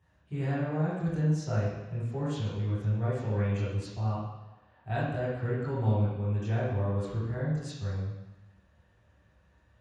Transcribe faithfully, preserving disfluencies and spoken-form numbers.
He had arrived within sight, and fortunately within rifle range of the spot, at that critical moment when the jaguar was preparing to spring.